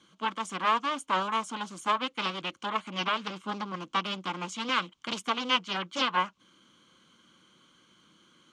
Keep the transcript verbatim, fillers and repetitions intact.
puerta cerrada, hasta ahora solo se sabe que la directora general del Fondo Monetario Internacional, Kristalina Georgieva,